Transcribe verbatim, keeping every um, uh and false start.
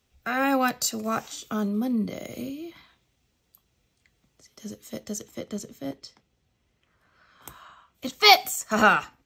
I want to watch on Monday. Does it fit? Does it fit? Does it fit? It fits! Haha!